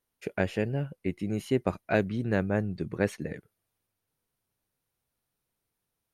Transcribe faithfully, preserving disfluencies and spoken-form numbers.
Hachana est initié par Rabbi Nahman de Breslev.